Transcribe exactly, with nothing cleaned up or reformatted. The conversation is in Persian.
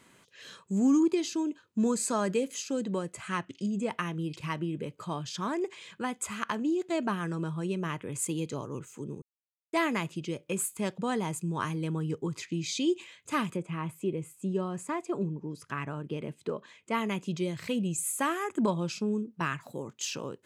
ورودشون مصادف شد با تبعید امیرکبیر به کاشان و تعویق برنامه‌های مدرسه دارالفنون. در نتیجه استقبال از معلمای اتریشی تحت تأثیر سیاست اون روز قرار گرفت و در نتیجه خیلی سرد باهاشون برخورد شد.